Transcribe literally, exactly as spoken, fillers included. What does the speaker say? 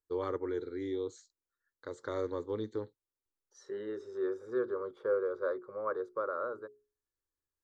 Todo árboles, ríos, cascadas, más bonito. Sí, sí, sí, ese se oye muy chévere. O sea, hay como varias paradas de...